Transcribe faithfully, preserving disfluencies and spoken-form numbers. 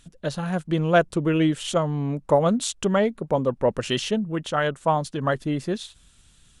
as I have been led to believe some comments to make upon the proposition which I advanced in my thesis.